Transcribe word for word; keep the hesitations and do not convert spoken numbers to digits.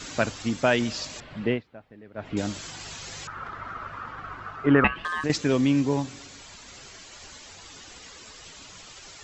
participáis de esta celebración. El Evangelio de este domingo